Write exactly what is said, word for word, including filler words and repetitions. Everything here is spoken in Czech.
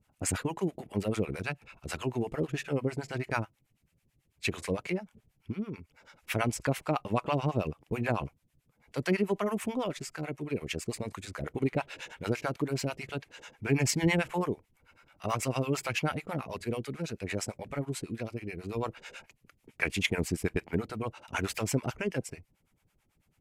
A za chvilku on zavřel dveře a za chvilku opravdu přišel do Brznec a říká: Čechoslovakie? Hmm, Franz Kafka, Václav Havel, pojď dál. To tehdy opravdu fungovala Česká republika, Československo, Česká republika na začátku devadesátých let byly nesmírně ve fóru. A Václav Havel byl strašná ikona a otvíral to dveře, takže já jsem opravdu si udělal tehdy rozhovor, kratičky, no sice pět minut to bylo, a dostal jsem akreditaci.